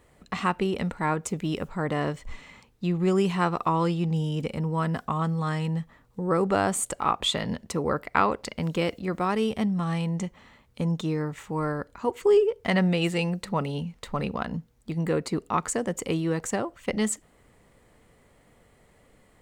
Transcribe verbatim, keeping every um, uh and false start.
happy and proud to be a part of. You really have all you need in one online, robust option to work out and get your body and mind in gear for hopefully an amazing twenty twenty-one. You can go to OXO, that's A U X O, fitness